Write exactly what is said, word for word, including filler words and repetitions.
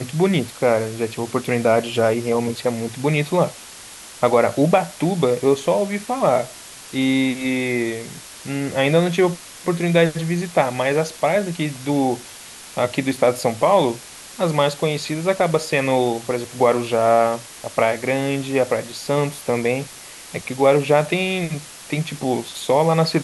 muito bonito, cara. Já tive a oportunidade já e realmente é muito bonito lá. Agora, Ubatuba, eu só ouvi falar. E hum, ainda não tive a oportunidade de visitar, mas as praias aqui do, aqui do estado de São Paulo, as mais conhecidas acaba sendo, por exemplo, Guarujá, a Praia Grande, a Praia de Santos também. É que Guarujá tem, tem tipo, só lá na cidade